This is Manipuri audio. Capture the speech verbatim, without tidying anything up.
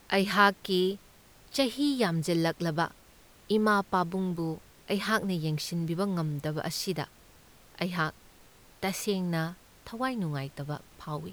ꯑꯩꯍꯥꯛꯀꯤ ꯆꯍꯤ ꯌꯥꯝꯖꯜꯂꯛꯂꯕ ꯏꯃꯥ ꯄꯥꯕꯨꯡꯕꯨ ꯑꯩꯍꯥꯛꯅ ꯌꯦꯡꯁꯤꯟꯕꯤꯕ ꯉꯝꯗꯕ ꯑꯁꯤꯗ ꯑꯩꯍꯥꯛ ꯇꯁꯦꯡꯅ ꯊꯋꯥꯏ ꯅꯨꯉꯥꯏꯇꯕ ꯐꯥꯎꯏ ꯫